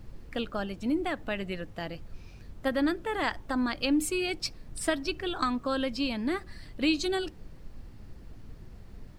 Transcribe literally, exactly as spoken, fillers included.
Medical ಕಾಲೇಜಿನಿಂದ ಪಡೆದಿರುತ್ತಾರೆ. ತದನಂತರ ತಮ್ಮ M C H surgical ಆಂಕಾಲಜಿಯನ್ನು regional